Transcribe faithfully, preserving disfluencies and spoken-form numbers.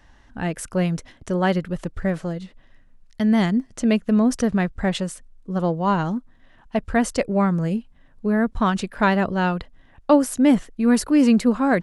I exclaimed, delighted with the privilege. And then, to make the most of my precious little while, I pressed it warmly, whereupon she cried out loud, "Oh, Smith, you are squeezing too hard.